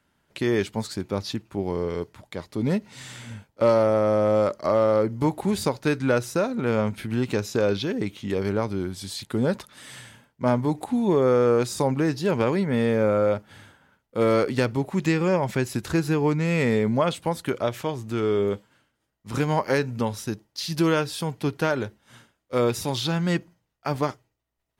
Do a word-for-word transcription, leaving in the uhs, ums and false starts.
Ok, je pense que c'est parti pour, euh, pour cartonner. Euh, euh, beaucoup sortaient de la salle, un public assez âgé et qui avait l'air de, de s'y connaître. Ben, beaucoup euh, semblaient dire, bah oui, mais il euh, euh, y a beaucoup d'erreurs, en fait, c'est très erroné. Et moi, je pense qu'à force de vraiment être dans cette idolation totale, euh, sans jamais avoir